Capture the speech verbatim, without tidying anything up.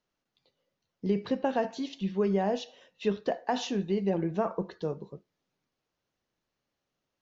Les préparatifs du voyage furent achevés vers le vingt octobre.